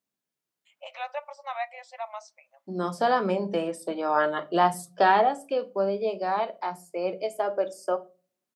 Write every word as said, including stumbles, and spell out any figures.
Y que la otra persona vea que yo soy la más fina. No solamente eso, Joana, las caras que puede llegar a hacer esa persona